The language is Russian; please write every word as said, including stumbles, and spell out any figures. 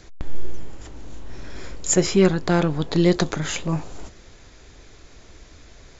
софия ротару вот и лето прошло